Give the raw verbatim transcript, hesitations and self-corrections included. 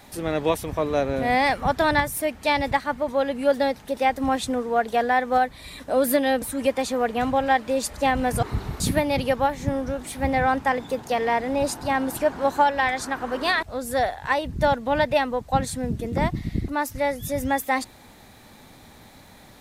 Siz mana bosim hollari. Ha, ota-onasi so'kkanida xafa bo'lib yo'ldan o'tib ketyapti, mashina urib yuborganlar bor. O'zini suvga tashlab yuborgan bolalarni eshitganmiz. Shifonerga boshini urib, shifoner ontalib ketganlarini eshitganmiz. Ko'p hollari shunaqa bo'lgan. O'zi aybdor bolada ham bo'lib qolishi mumkin-da. Mas'uliyat sezmasdan